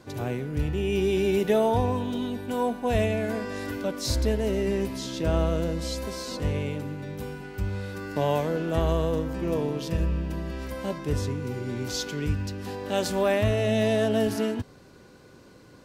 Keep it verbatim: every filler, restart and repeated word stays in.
I really don't know where, but still it's just the same. For love grows in a busy street as well as in